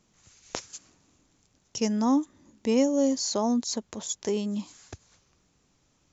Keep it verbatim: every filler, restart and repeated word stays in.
кино белое солнце пустыни